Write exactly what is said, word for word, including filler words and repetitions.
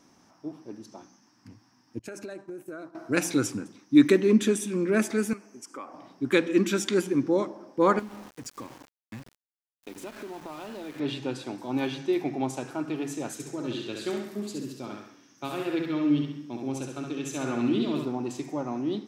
Oof, that is fine. It's just like this uh, restlessness. You get interested in restlessness, it's gone. You get interested in boredom, it's gone. C'est exactement pareil avec l'agitation. Quand on est agité et qu'on commence à être intéressé à c'est quoi l'agitation, pouf, ça disparaît. Pareil avec l'ennui. Quand on commence à être intéressé à l'ennui, on va se demander c'est quoi l'ennui,